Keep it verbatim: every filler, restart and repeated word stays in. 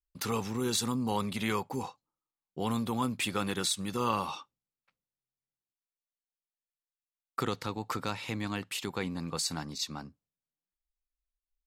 드라브로에서는 먼 길이었고 오는 동안 비가 내렸습니다. 그렇다고 그가 해명할 필요가 있는 것은 아니지만